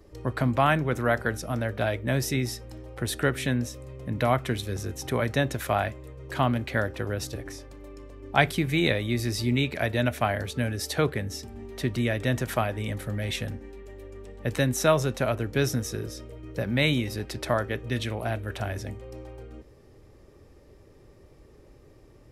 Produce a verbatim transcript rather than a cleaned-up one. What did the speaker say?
were combined with records on their diagnoses, prescriptions, and doctor's visits to identify common characteristics. IQVIA uses unique identifiers known as tokens to de-identify the information. It then sells it to other businesses that may use it to target digital advertising.